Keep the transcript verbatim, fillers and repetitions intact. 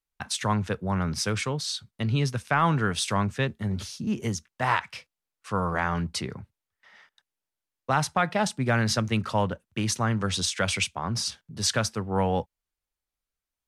at StrongFit One on the socials, and he is the founder of StrongFit, and he is back for a round two. Last podcast, we got into something called baseline versus stress response, discussed the role